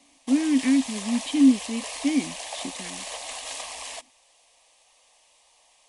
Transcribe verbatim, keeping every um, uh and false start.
Where on earth have you chimney sweeps been? She cried.